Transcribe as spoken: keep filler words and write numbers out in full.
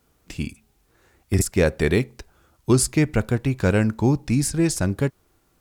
थी। इसके अतिरिक्त उसके प्रकटीकरण को तीसरे संकट